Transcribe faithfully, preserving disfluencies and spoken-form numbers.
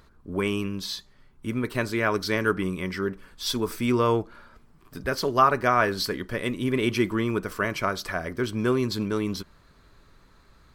Waynes, even Mackenzie Alexander being injured, Suafilo. That's a lot of guys that you're paying, and even A J Green with the franchise tag. There's millions and millions of